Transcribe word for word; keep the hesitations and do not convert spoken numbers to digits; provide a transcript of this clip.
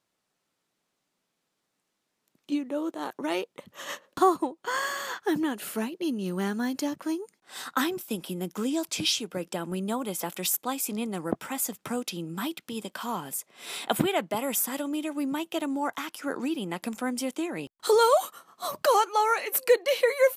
You know that, right? Oh, I'm not frightening you, am I, duckling? I'm thinking the glial tissue breakdown we noticed after splicing in the repressive protein might be the cause. If we had a better cytometer, we might get a more accurate reading that confirms your theory. Hello? Oh God, Laura, it's good to hear your